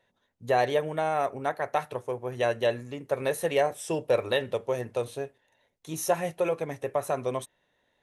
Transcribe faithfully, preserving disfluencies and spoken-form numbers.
ya harían una, una catástrofe, pues ya, ya el internet sería súper lento, pues entonces quizás esto es lo que me esté pasando, no sé.